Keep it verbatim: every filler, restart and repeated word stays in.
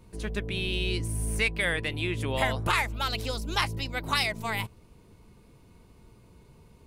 to be sicker than usual. Her barf molecules must be required for a